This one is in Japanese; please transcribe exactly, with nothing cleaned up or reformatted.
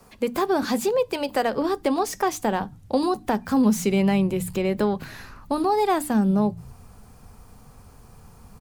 で多分初めて見たらうわってもしかしたら思ったかもしれないんですけれど、小野寺さんの